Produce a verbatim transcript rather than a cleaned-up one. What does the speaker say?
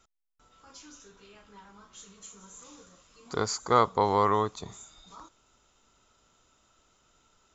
тоска паваротти